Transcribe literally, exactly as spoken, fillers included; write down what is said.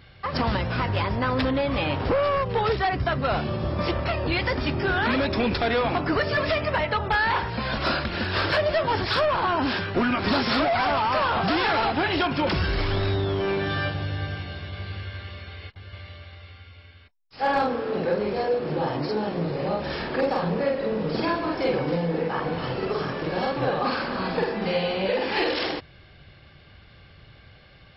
정말 답이 안 나오는 애네. 오, 뭘 잘했다고요? 지금 위에다 지금? 이놈의 돈 타령. 아, 그거 지금 생각 말던가. 편의점 가서 사와. 얼마 그냥 사와. 니가 편의점 좀. 사람 이런 얘기하는 거 별로 안 좋아하는데요. 그래서 아무래도 시한부제 영향을 많이 받을 것 같기도 하고요. 네.